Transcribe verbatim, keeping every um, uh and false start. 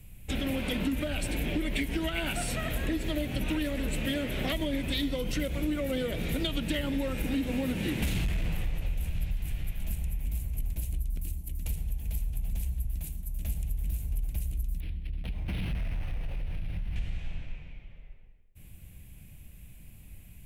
They're gonna what they do best. We're gonna kick your ass. He's gonna hit the three hundred spear. I'm gonna hit the ego trip, and we don't hear another damn word from either one of you.